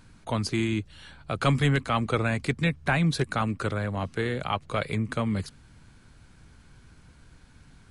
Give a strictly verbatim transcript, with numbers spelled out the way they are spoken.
कौन सी कंपनी में काम कर रहे हैं, कितने टाइम से काम कर रहे हैं वहाँ पे, आपका इनकम